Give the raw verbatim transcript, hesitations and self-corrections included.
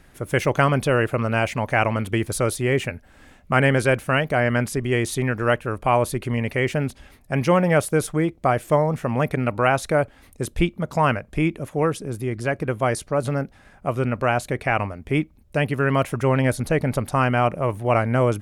Official commentary from the National Cattlemen's Beef Association. My name is Ed Frank. I am N C B A's Senior Director of Policy Communications, and joining us this week by phone from Lincoln, Nebraska is Pete McClymont. Pete, of course, is the Executive Vice President of the Nebraska Cattlemen. Pete, thank you very much for joining us and taking some time out of what I know is